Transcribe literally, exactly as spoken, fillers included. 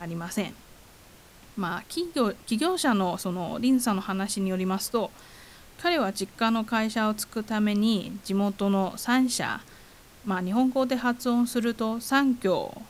ありません。まあ、企業、企業者のそのリンさんの話によりますと、彼は実家の会社を作るために地元の三社、まあ、日本語で発音すると三協